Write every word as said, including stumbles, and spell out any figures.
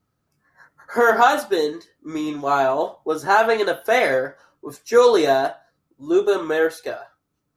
Her husband, meanwhile, was having an affair with Julia Lubomirska.